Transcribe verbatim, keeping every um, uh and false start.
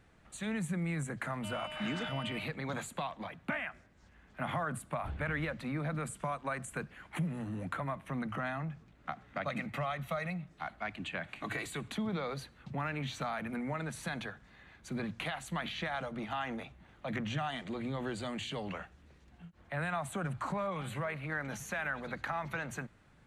As soon as the music comes up, music? I want you to hit me with a spotlight. Bam! And a hard spot. Better yet, do you have those spotlights that come up from the ground? I, I like can, in pride fighting? I, I can check. Okay, so two of those, one on each side, and then one in the center, so that it casts my shadow behind me, like a giant looking over his own shoulder. And then I'll sort of close right here in the center with the confidence and